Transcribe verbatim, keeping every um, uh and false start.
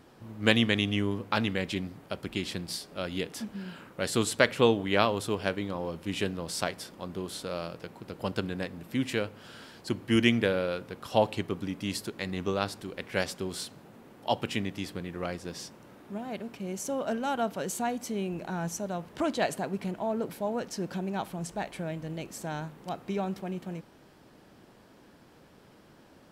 many, many new unimagined applications uh, yet. Mm-hmm. Right? So Spectral, we are also having our vision or sight on those, uh, the, the quantum internet in the future. So building the, the core capabilities to enable us to address those opportunities when it arises. Right, okay. So a lot of exciting uh, sort of projects that we can all look forward to coming out from Spectral in the next, uh, what, beyond twenty twenty.